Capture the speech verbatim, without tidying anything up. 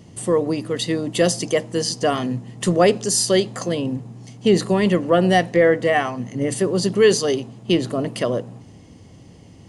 for a week or two just to get this done, to wipe the slate clean. He was going to run that bear down, and if it was a grizzly, he was going to kill it.